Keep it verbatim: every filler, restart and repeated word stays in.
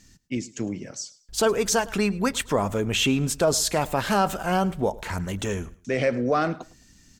is two years. So exactly which Bravo machines does Scaffer have and what can they do? They have one